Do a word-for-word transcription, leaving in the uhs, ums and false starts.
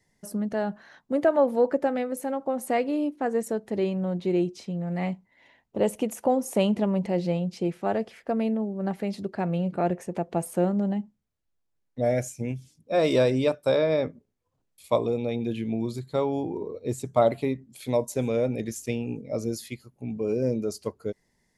muita, muita muvuca também você não consegue fazer seu treino direitinho, né? Parece que desconcentra muita gente. E fora que fica meio no- na frente do caminho, com a hora que você tá passando, né? É, sim. É, e aí até falando ainda de música, o, esse parque, final de semana, eles têm, às vezes fica com bandas tocando.